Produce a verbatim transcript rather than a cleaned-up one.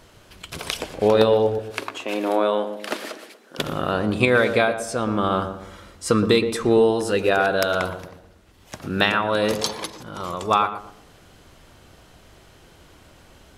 oil, chain oil. Uh, and here I got some uh, some big tools. I got a mallet, uh, lock